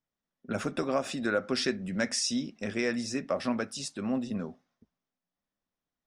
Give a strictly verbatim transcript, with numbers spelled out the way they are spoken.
La photographie de la pochette du maxi est réalisée par Jean-Baptiste Mondino.